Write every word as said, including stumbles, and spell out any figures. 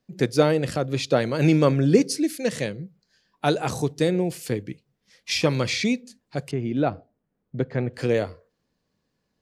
תזין אחד ושתיים, אני ממליץ לפניכם על אחותנו פבי, שמשית הקהילה בקנקריה.